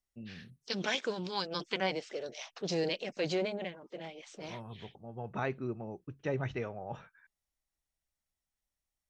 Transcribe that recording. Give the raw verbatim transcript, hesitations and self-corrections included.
うん。でもバイクももう乗ってないですけどね。じゅうねん、やっぱりじゅうねんぐらい乗ってないですね。あー僕ももうバイクもう売っちゃいましたよ、も